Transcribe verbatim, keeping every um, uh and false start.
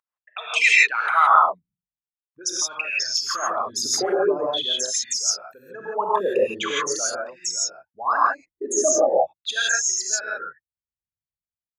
L Q dot com. This podcast is proudly supported by Jets Pizza, the number one pick in Detroit-style pizza. Why? It's simple. Jets is better.